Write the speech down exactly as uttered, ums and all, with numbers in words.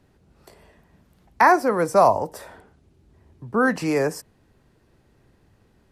As a result, Bergius